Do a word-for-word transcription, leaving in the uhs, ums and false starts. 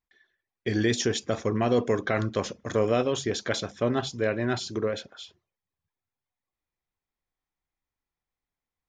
El lecho está formado por cantos rodados y escasas zonas de arenas gruesas.